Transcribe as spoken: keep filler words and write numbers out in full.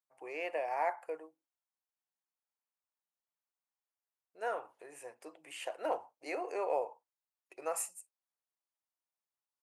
capoeira, ácaro. Não, pois é, tudo bichado. Não, eu, eu, ó, eu nasci.